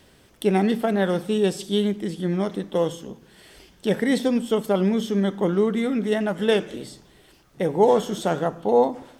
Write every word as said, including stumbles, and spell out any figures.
και να μην φανερωθεί η εσχήνη της γυμνότητός σου. Και χρήστον τους οφθαλμούς σου με κολούριον δια να βλέπεις. Εγώ όσους αγαπώ